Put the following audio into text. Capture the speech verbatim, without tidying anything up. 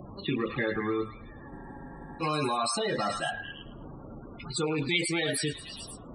to repair the roof. Only law say about that. So we basically have to